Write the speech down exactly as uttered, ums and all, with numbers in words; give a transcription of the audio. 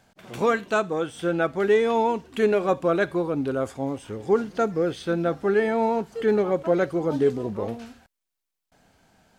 Roule ta bosse, Napoléon, tu n'auras pas la couronne de la France. Roule ta bosse, Napoléon, tu n'auras pas la couronne des Bourbons.